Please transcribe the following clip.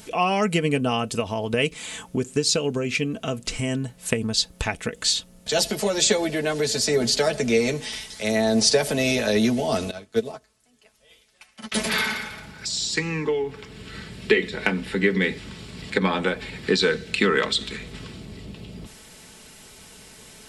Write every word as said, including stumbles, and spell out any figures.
are giving a nod to the holiday with this celebration of ten famous Patricks. Just before the show, we drew numbers to see who would start the game. And Stephanie, uh, you won. Uh, good luck. Thank you. A single date, and forgive me, Commander, is a curiosity.